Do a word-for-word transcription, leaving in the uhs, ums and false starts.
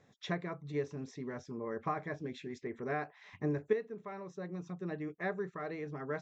check out the G S M C Wrestling Warrior podcast. Make sure you stay for that. And the fifth and final segment, something I do every Friday, is my wrestling